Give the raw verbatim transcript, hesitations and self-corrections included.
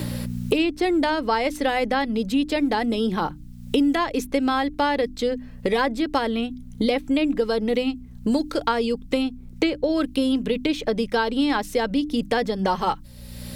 एह् झंडा वायसराय दा निजी झंडा नेईं हा। इं'दा इस्तेमाल भारत च राज्यपालें, लेफ्टिनेंट गवर्नरें, मुक्ख आयुक्तें ते होर केईं ब्रिटिश अधिकारियें आसेआ बी कीता जंदा हा।